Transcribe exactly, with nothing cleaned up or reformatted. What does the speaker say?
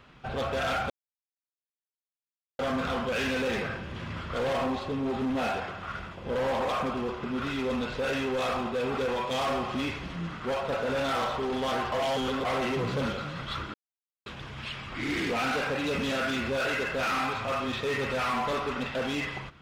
أكثر من أربعين ليلة. رواه مسلم وابن ماجه ورواه أحمد والترمذي والنسائي وأبو داود وقالوا فيه وقت لنا رسول الله صلى الله عليه وسلم. وعن زكريا بن أبي زائدة عن مصعب بن شيبة عن طلق بن حبيب